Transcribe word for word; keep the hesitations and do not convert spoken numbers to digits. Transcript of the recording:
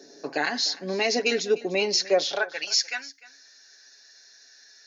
En el cas, només aquells documents que es requerisquen